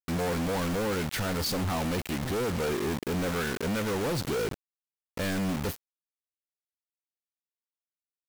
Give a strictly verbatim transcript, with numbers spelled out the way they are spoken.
more and more and more to try to somehow make it good, but it, it never it never was good. And the